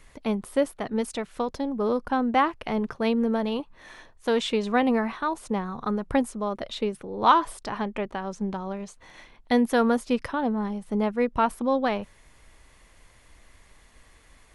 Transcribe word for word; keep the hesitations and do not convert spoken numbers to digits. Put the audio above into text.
insists that Mister Fulton will come back and claim the money. So she's running her house now on the principle that she's lost one hundred thousand dollars and so must economize in every possible way.